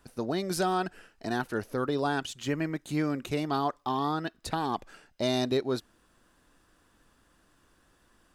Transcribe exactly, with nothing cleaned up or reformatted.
with the wings on, and after thirty laps, Jimmy McEwen came out on top, and it was